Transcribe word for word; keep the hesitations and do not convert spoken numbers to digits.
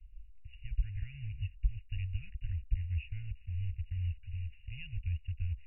все программы из просто редакторов превращаются, ну, как я уже сказал, в среду, то есть это